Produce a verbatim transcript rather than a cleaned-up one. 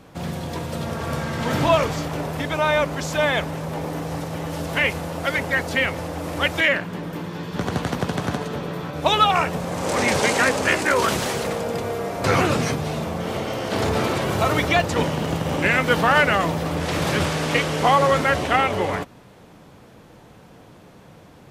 We're close! Keep an eye out for Sam! Hey, I think that's him! Right there! Hold on! What do you think I've been doing? How do we get to him? Damned if I know! Just keep following that convoy!